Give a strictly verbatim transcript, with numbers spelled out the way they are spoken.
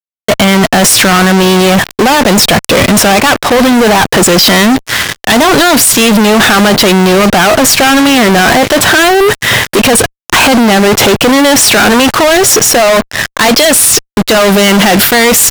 an astronomy lab instructor. And so I got pulled into that position. I don't know if Steve knew how much I knew about astronomy or not at the time, because I had never taken an astronomy course, so I just dove in head first,